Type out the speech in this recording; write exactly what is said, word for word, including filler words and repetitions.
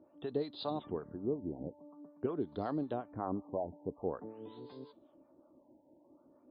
up-to-date software for your unit, go to Garmin dot com slash support.